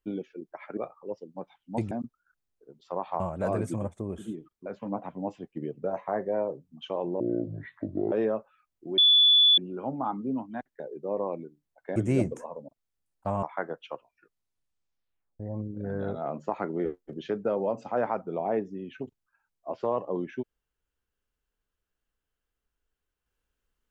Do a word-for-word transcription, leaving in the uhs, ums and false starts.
في التحرير بقى خلاص المتحف المصري بصراحه اه لا ده لسه ما رحتوش. لا اسمه المتحف المصري الكبير، ده حاجه ما شاء الله مش طبيعيه، واللي هم عاملينه هناك كاداره للمكان جديد جنب الاهرامات اه حاجه تشرف يعني. يعني انا انصحك بشده، وانصح اي حد لو عايز يشوف اثار او يشوف